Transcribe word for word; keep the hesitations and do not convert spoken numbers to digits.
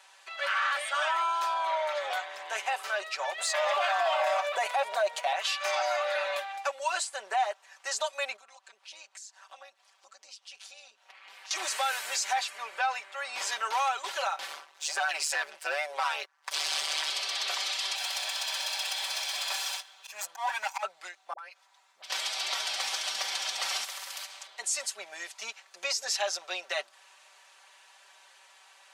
They have no jobs, they have no cash, and worse than that, there's not many good-looking chicks. I mean, look at this chick here. She was voted Miss Hashfield Valley three years in a row. Look at her. She's only seventeen, mate. She was born in a Ugg boot, mate. And since we moved here, the business hasn't been that